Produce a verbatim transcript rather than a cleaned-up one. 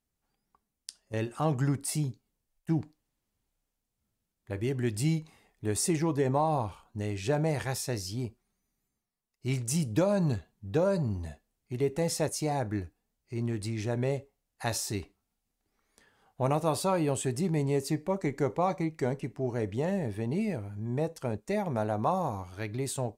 Elle engloutit tout. La Bible dit « Le séjour des morts n'est jamais rassasié ». Il dit « Donne, donne ». Il est insatiable et ne dit jamais « assez ». On entend ça et on se dit « Mais n'y a-t-il pas quelque part quelqu'un qui pourrait bien venir mettre un terme à la mort, régler son